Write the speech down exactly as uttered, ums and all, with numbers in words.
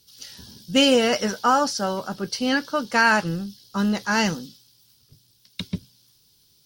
There is also a botanical garden on the island.